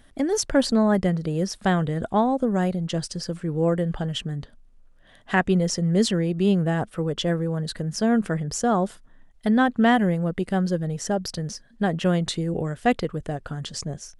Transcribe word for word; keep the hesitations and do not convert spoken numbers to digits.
In this personal identity is founded all the right and justice of reward and punishment, happiness and misery being that for which everyone is concerned for himself, and not mattering what becomes of any substance not joined to or affected with that consciousness.